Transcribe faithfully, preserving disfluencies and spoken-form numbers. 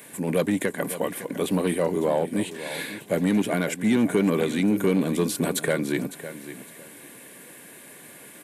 Und da bin ich gar kein Freund von. Das mache ich auch überhaupt nicht. Bei mir muss einer spielen können oder singen können, ansonsten hat es keinen Sinn.